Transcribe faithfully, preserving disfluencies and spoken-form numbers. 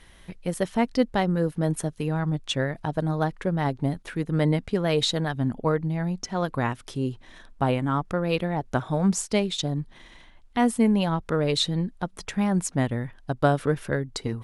is affected by movements of the armature of an electromagnet through the manipulation of an ordinary telegraph key by an operator at the home station, as in the operation of the transmitter above referred to.